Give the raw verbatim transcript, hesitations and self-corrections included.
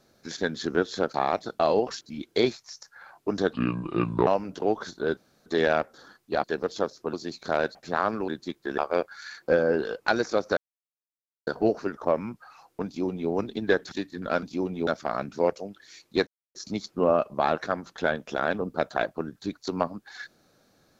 Die ständische Wirtschaftsrat auch, die ächzt unter dem enormen Druck der, ja, der Wirtschaftspolitik, Planpolitik der Jahre, äh, alles, was da hoch willkommen. Und die Union in der Tat in an die Union der Verantwortung, jetzt nicht nur Wahlkampf klein-klein und Parteipolitik zu machen,